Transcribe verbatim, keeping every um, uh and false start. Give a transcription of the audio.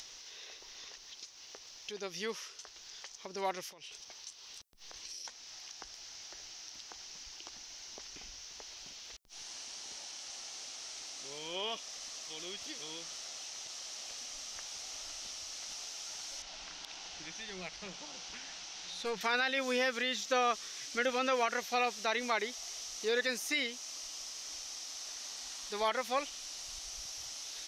to the view of the waterfall. Oh, lucu. This is a waterfall. So finally we have reached the Medubandha waterfall of Daringbadi. Here you can see the waterfall.